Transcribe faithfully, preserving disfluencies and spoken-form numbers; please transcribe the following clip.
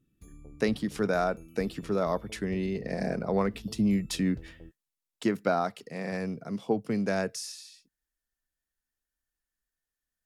thank you for that. Thank you for that opportunity. And I want to continue to give back. And I'm hoping that